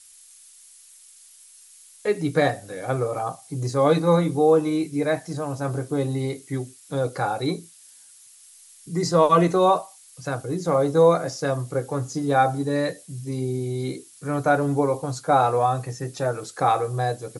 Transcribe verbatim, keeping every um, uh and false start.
E dipende. Allora, di solito i voli diretti sono sempre quelli più eh, cari. Di solito, sempre di solito, è sempre consigliabile di prenotare un volo con scalo, anche se c'è lo scalo in mezzo che